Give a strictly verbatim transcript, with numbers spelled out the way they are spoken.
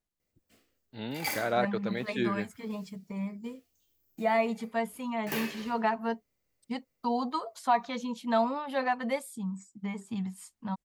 Hum, caraca, eu Lembro do também Play tive. dois que a gente teve. E aí, tipo assim, a gente jogava de tudo, só que a gente não jogava The Sims, The Sims, não.